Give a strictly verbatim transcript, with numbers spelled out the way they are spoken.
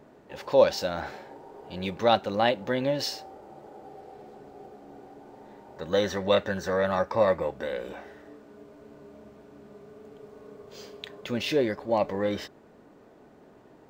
Of course, uh, and you brought the Lightbringers? The laser weapons are in our cargo bay. To ensure your cooperation,